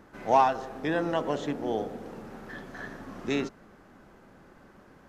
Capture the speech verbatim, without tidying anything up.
was Hiranyakashipu, this